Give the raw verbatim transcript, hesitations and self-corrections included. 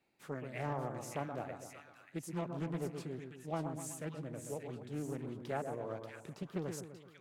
for an hour on a Sunday. It's not limited to one segment of what we do when we gather or a particular